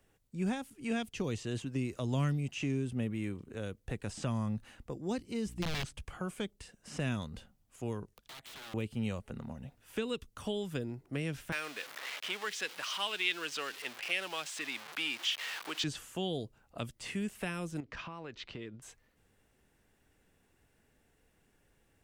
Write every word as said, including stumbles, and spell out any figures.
You have you have choices. The alarm you choose, maybe you uh, pick a song. But what is the most perfect sound for waking you up in the morning? Philip Colvin may have found it. He works at the Holiday Inn Resort in Panama City Beach, which is full of two thousand college kids